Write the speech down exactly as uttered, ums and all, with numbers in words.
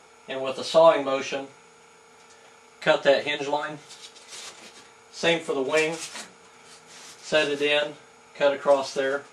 and with a sawing motion cut that hinge line. Same for the wing. Set it in, cut across there.